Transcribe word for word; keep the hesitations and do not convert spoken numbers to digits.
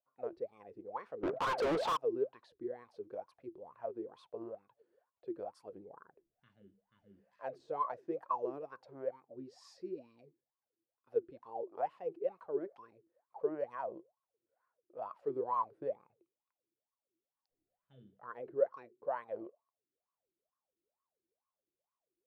not taking anything away from them, but it's also the lived experience of God's people and how they respond to God's living word. Mm-hmm, mm-hmm. And so I think a lot of the time we see the people, I think incorrectly, crying out uh, for the wrong thing. Mm. Or incorrectly crying out